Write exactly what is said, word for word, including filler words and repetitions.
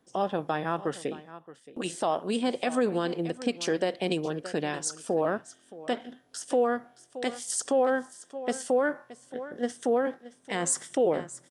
autobiography. We thought we had everyone in the picture that anyone could ask for, but for, but for, but for, but for, ask for.